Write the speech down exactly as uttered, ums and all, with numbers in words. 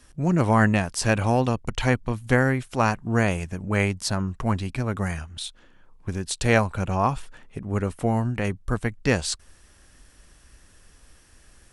One of our nets had hauled up a type of very flat ray that weighed some twenty kilograms. With its tail cut off, it would have formed a perfect disc.